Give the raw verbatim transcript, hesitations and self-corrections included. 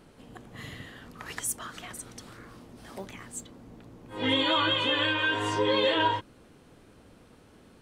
We're going to Spa Castle tomorrow. The whole cast. We are dancing.